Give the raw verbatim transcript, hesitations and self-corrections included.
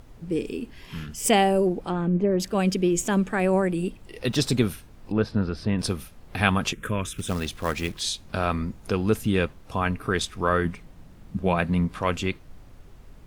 be. Mm. So um, there's going to be some priority. Just to give listeners a sense of how much it costs for some of these projects, um, the Lithia Pinecrest Road widening project